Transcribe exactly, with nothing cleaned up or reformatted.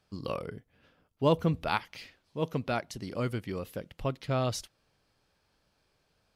Hello. Welcome back. Welcome back to the Overview Effect podcast.